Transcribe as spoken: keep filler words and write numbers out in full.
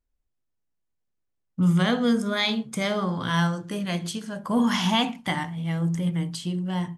Vamos lá, então. A alternativa correta é a alternativa